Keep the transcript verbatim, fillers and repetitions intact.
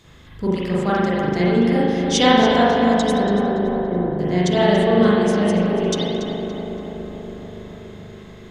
publică foarte puternică și a adaptat la aceste două. De aceea, reforma administrației publice